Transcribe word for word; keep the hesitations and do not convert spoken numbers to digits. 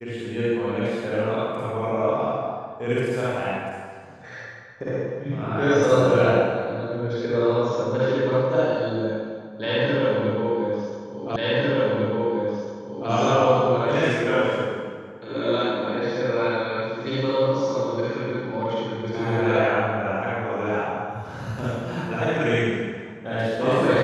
ديّة ما اقولكش تقريبًا أكتر مرّة قرفت فيها في حياتي. ما يا اسطى بصراحة لأ، أنا عندي مشكلة خالص، أنا داخل المفتح ال العِطر بقى من لبُقّ يا اسطى، والعِطر بقى من لبُقّ يا اسطى، آه لأ والصابون هو لازم كده وش كده. لا، لأ معلش أنا في في حدادة أصلًا لمّا ألِف البيت ما باعرفش في البيت لا، يومين لا يا تلاتة. عم ده حاجة فظيعة. لحد الرجل. ماشي، آه، بُص يا